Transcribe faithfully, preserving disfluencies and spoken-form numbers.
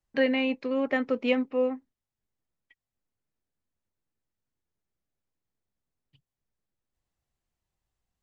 René, ¿y tú tanto tiempo?